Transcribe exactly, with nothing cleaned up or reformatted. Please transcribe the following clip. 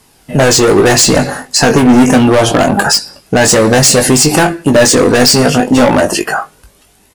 La geodèsia s'ha dividit en dues branques: la geodèsia física i la geodèsia geomètrica.